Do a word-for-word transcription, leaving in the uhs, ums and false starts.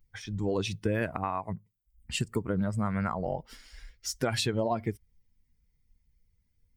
ešte dôležité a všetko pre mňa znamenalo strašne veľa, keď